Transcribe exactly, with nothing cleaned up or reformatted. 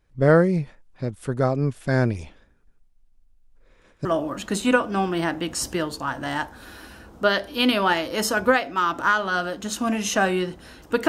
Mary had forgotten Fanny. Floors, because you don't normally have big spills like that. But anyway, it's a great mop. I love it. Just wanted to show you. Because